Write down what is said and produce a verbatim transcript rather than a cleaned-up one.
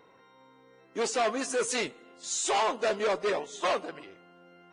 E o salmista diz assim, sonda-me, ó Deus, sonda-me.